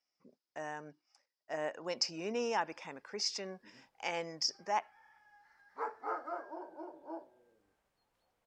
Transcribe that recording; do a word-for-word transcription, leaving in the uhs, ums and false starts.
um, uh, went to uni, I became a Christian, and that